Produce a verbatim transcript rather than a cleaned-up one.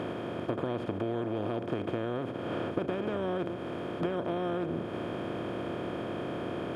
across the board will help take care of. But then there are there are